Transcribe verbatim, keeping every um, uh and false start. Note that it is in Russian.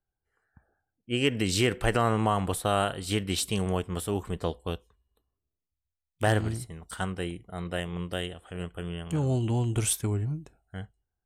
Егер де жер пайдаланылмаған болса, жерде ештеңе болмайтын болса, өкімет алып қояды. Бәрібір сен қандай, андай, мұндай, фамилия, фамилияң. Оны дұрыс деп ойлаймын.